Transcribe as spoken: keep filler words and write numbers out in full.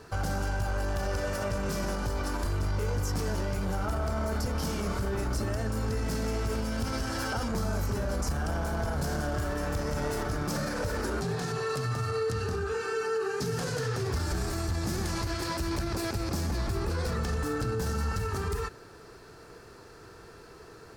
It's getting hard to keep pretending I'm worth your time.